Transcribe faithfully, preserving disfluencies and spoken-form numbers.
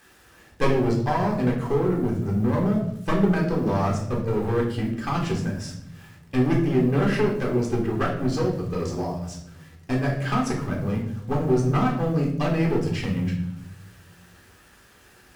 that it was all in accord with the normal, fundamental laws of overacute consciousness, and with the inertia that was the direct result of those laws, and that consequently one was not only unable to change,